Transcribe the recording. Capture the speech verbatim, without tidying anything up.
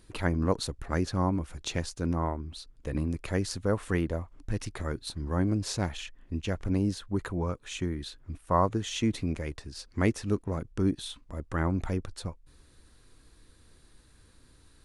came lots of plate armour for chest and arms. Then in the case of Elfrida, petticoats and Roman sash and Japanese wickerwork shoes and father's shooting gaiters made to look like boots by brown paper top.